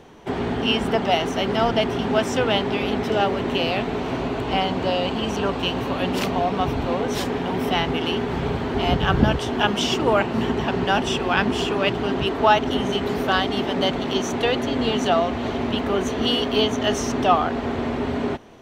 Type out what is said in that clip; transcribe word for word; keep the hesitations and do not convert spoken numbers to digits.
He is the best. I know that he was surrendered into our care, and uh, he's looking for a new home, of course, a new family. And I'm not, I'm sure, I'm not sure, I'm sure it will be quite easy to find, even that he is thirteen years old, because he is a star.